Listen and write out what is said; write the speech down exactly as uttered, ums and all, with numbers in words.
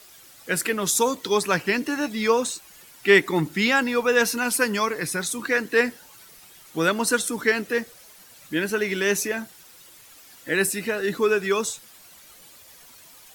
es que nosotros, la gente de Dios, que confían y obedecen al Señor, es ser su gente. Podemos ser su gente. Vienes a la iglesia, eres hija, hijo de Dios.